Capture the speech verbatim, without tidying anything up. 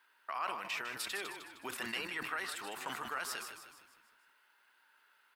Auto insurance too, with the Name Your Price tool from Progressive.